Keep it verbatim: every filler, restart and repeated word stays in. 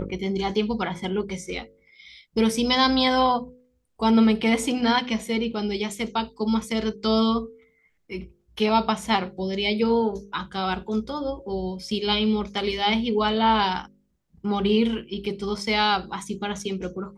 porque tendría tiempo para hacer lo que sea. Pero sí me da miedo cuando me quede sin nada que hacer y cuando ya sepa cómo hacer todo, eh, ¿qué va a pasar? ¿Podría yo acabar con todo? ¿O si la inmortalidad es igual a morir y que todo sea así para siempre, puros